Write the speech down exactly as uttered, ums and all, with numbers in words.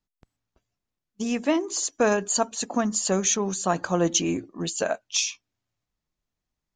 The events spurred subsequent social psychology research.